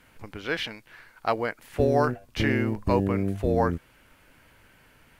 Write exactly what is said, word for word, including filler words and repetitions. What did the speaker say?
position, I went four, two, open, four,